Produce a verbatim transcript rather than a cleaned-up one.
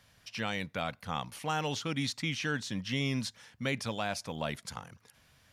giant dot com. Flannels, hoodies, t-shirts, and jeans made to last a lifetime.